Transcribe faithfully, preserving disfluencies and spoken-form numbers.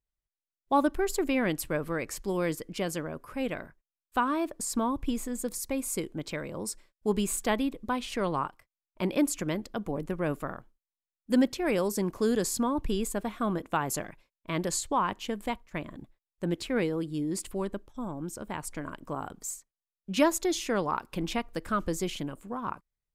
While the Perseverance rover explores Jezero Crater, five small pieces of spacesuit materials will be studied by Sherlock, an instrument aboard the rover. The materials include a small piece of a helmet visor and a swatch of Vectran, the material used for the palms of astronaut gloves. Just as Sherlock can check the composition of rock,